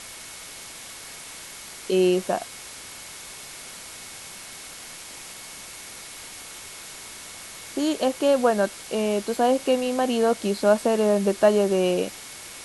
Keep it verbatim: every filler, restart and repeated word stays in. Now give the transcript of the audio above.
Esa, sí, es que, bueno, eh, tú sabes que mi marido quiso hacer el detalle de